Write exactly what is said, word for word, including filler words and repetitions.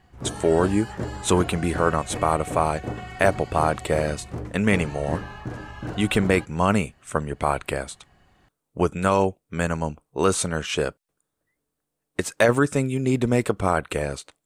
for you so it can be heard on Spotify, Apple Podcasts, and many more. You can make money from your podcast with no minimum listenership. It's everything you need to make a podcast